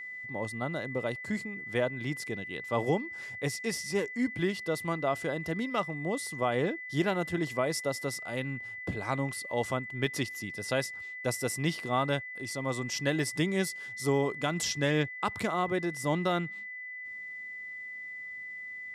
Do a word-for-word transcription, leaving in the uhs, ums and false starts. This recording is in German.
auseinander. Im Bereich Küchen werden Leads generiert. Warum? Es ist sehr üblich, dass man dafür einen Termin machen muss, weil jeder natürlich weiß, dass das einen Planungsaufwand mit sich zieht. Das heißt, dass das nicht gerade, ich sag mal, so ein schnelles Ding ist, so ganz schnell abgearbeitet, sondern